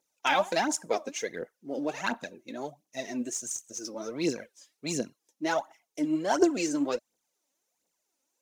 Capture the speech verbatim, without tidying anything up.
I often ask about the trigger. Well, what happened, you know? And, and this is this is one of the reasons. Reason. Now, another reason why